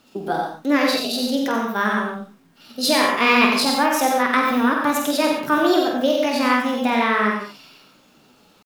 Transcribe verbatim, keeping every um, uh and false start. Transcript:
Bon, non, je, je dis qu'on va. Je, euh, je vais sur l'avion parce que j'ai promis, vu que j'arrive de la